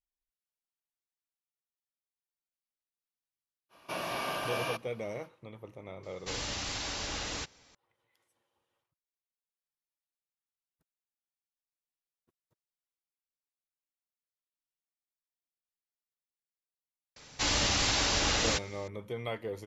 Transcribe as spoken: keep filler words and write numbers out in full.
No le falta nada, no le falta nada, la verdad. Bueno, no, no tiene nada que ver.